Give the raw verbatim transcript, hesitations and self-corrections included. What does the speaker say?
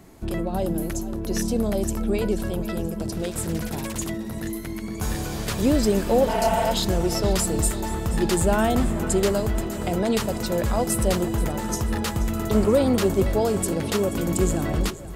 environment to stimulate creative thinking that makes an impact. Using all international resources, we design, develop and manufacture outstanding products, ingrained with the quality of European design